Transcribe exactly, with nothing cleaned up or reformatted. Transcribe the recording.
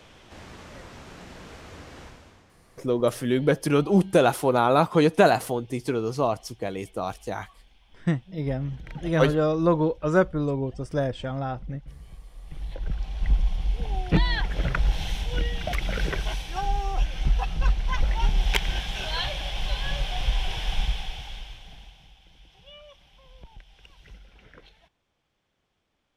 Lóg a fülükbe, tudod, úgy telefonálnak, hogy a telefont így tudod az arcuk elé tartják. Igen, igen, hogy, hogy a logó, az Apple logót azt lehessen látni.